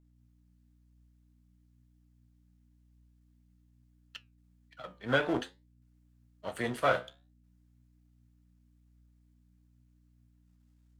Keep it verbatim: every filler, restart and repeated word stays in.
Ja, immer gut. Auf jeden Fall.